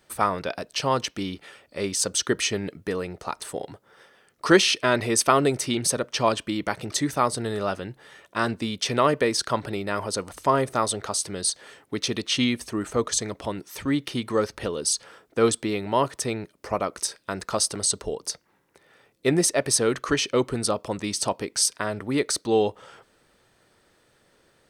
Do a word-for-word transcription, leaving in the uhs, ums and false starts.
founder at Chargebee, a subscription billing platform. Krish and his founding team set up Chargebee back in two thousand eleven, and the Chennai-based company now has over five thousand customers, which it achieved through focusing upon three key growth pillars, those being marketing, product, and customer support. In this episode, Krish opens up on these topics, and we explore